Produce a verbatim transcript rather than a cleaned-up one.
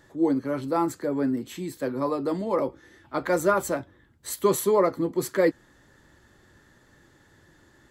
войн, гражданской войны, чисток, голодоморов, оказаться сто сорок, ну пускай